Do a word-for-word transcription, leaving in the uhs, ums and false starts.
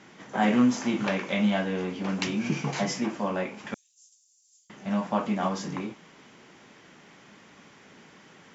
I don't sleep like any other human being. I sleep for like you know fourteen hours a day.